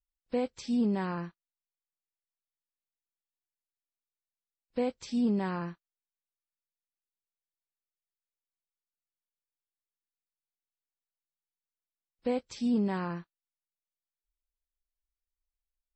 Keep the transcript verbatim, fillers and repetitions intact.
Bettina, Bettina, Bettina,